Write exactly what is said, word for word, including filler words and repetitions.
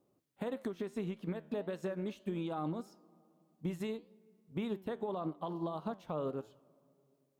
Her köşesi hikmetle bezenmiş dünyamız bizi bir tek olan Allah'a çağırır.